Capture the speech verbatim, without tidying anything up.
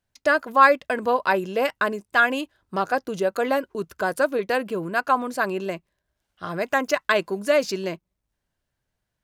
श्टाक वायट अणभव आयिल्ले आनी तांणी म्हाका तुजेकडल्यान उदकाचो फिल्टर घेवं नाका म्हूण सांगिल्लें. हांवें तांचें आयकूंक जाय आशिल्लें.